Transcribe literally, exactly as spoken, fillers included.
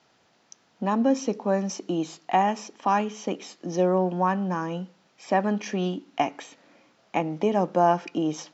Number Sequence is S five six zero one nine seven three X and date of birth is